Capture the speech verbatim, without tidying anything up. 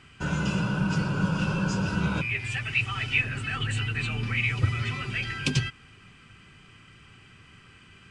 In seventy-five years, they'll listen to this old radio commercial and think...